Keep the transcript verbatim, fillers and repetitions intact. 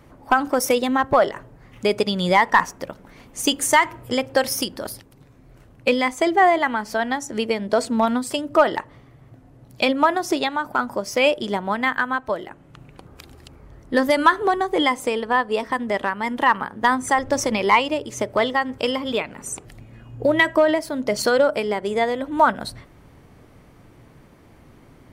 Juan José Yamapola, de Trinidad Castro. Zigzag lectorcitos. En la selva del Amazonas viven dos monos sin cola. El mono se llama Juan José y la mona Amapola. Los demás monos de la selva viajan de rama en rama, dan saltos en el aire y se cuelgan en las lianas. Una cola es un tesoro en la vida de los monos.